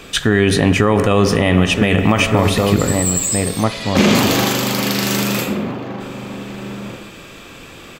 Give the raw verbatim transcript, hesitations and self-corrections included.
screws and drove those in, which made it much more secure. In, which made it much more secure.